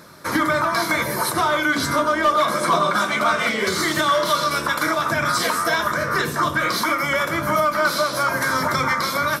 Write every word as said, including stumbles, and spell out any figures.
夢の海スタイルしたのよのこの波間にみんなを踊らせ狂わせるシステムディスコティックにエビブアメババリのかけかが